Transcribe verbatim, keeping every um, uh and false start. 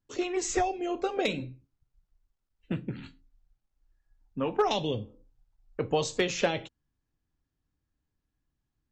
reiniciar o meu também. No problem. Eu posso fechar aqui.